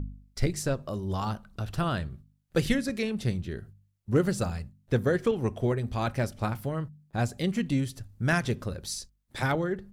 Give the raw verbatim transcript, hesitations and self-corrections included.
takes up a lot of time. But here's a game changer. Riverside, the virtual recording podcast platform, has introduced Magic Clips, powered